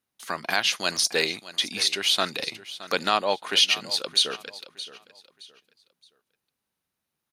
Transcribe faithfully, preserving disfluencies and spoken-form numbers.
from Ash Wednesday to Easter Sunday, but not all Christians observe it.